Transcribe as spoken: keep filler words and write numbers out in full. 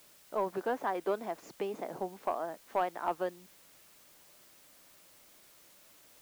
Oh, because I don't have space at home for a for an oven.